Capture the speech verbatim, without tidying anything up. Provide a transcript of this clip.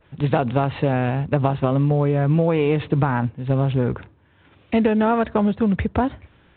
Dus dat was, uh, dat was wel een mooie, mooie eerste baan. Dus dat was leuk. En daarna, wat kwam er toen op je pad?